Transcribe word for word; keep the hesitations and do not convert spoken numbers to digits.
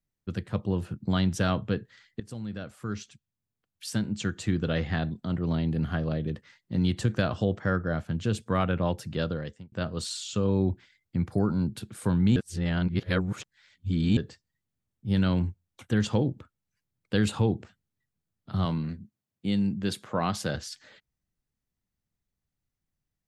with a couple of lines out, but it's only that first sentence or two that I had underlined and highlighted. And you took that whole paragraph and just brought it all together. I think that was so important for me. You know, there's hope. There's hope um, in this process.